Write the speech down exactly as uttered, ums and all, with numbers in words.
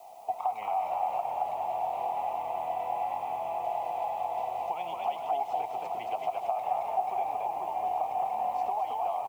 おかげがこれに対抗すべく作り出された国連の文化ストライダー